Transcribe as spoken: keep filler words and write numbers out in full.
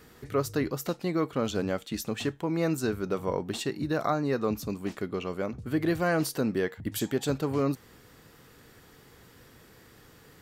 prostej ostatniego okrążenia wcisnął się pomiędzy, wydawałoby się, idealnie jadącą dwójkę gorzowian, wygrywając ten bieg i przypieczętowując